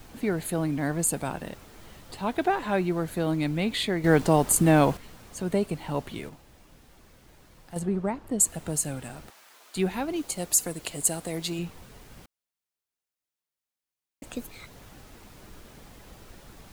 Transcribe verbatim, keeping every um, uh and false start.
If you were feeling nervous about it, talk about how you were feeling and make sure your adults know so they can help you. As we wrap this episode up, do you have any tips for the kids out there, G?